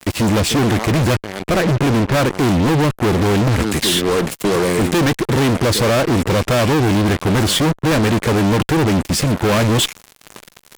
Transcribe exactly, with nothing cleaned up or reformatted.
legislación requerida para implementar el nuevo acuerdo el martes. El T M E C reemplazará el Tratado de Libre Comercio de América del Norte de veinticinco años